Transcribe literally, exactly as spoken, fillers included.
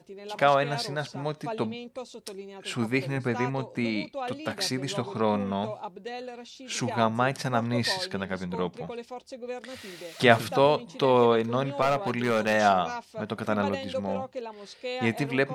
Φυσικά ο ένας είναι, ας πούμε, ότι το, σου δείχνει, παιδί μου, ότι το ταξίδι στον χρόνο σου γαμάει τις αναμνήσεις κατά κάποιον τρόπο. Και αυτό το ενώνει πάρα πολύ ωραία με τον καταναλωτισμό. Γιατί βλέπουμε